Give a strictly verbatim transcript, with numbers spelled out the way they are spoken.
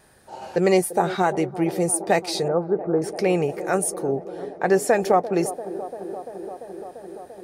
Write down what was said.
The minister had a brief inspection of the police clinic and school at the Central Police